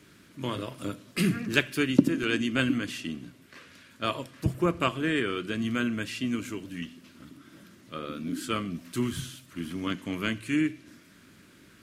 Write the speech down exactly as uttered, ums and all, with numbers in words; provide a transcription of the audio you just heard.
Bon, alors, euh, l'actualité de l'animal machine. Alors, pourquoi parler euh, d'animal machine aujourd'hui ? euh, Nous sommes tous plus ou moins convaincus